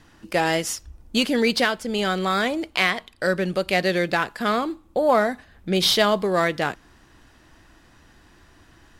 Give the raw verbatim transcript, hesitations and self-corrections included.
Guys, you can reach out to me online at urban book editor dot com or michelle berard dot com.